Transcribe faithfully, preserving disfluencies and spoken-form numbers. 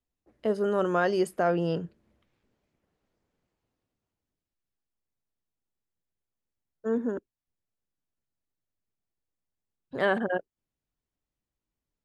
Eso es normal y está bien. Ujú. Ajá.